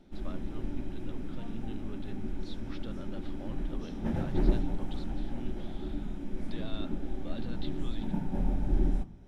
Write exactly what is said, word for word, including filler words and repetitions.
Zweifel gibt in der Ukraine nur den Zustand an der Front, aber gleichzeitig auch das Gefühl der Alternativlosigkeit.